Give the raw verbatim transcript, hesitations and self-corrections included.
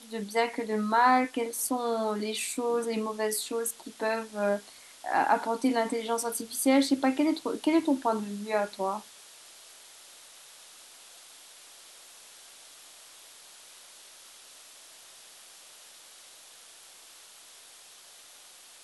de bien que de mal? Quelles sont les choses, les mauvaises choses qui peuvent euh, apporter l'intelligence artificielle? Je sais pas, quel est, ton- quel est ton point de vue à toi?